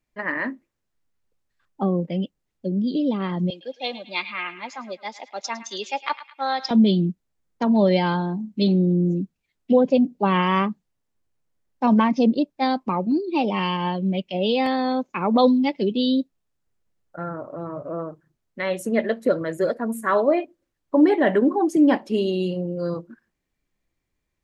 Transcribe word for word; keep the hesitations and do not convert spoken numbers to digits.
Hả? Ừ, tớ nghĩ, tớ nghĩ là mình cứ thuê một nhà hàng ấy, xong người ta sẽ có trang trí set up ờ, cho mình, xong rồi ờ, mình mua thêm quà, xong mang thêm ít ờ, bóng hay là mấy cái ờ, pháo bông các thứ đi. ờ ờ ờ Này, sinh nhật lớp trưởng là giữa tháng sáu ấy, không biết là đúng hôm sinh nhật thì